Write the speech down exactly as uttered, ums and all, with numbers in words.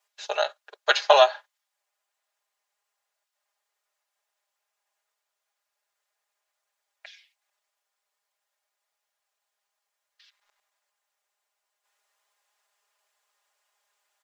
Pode falar.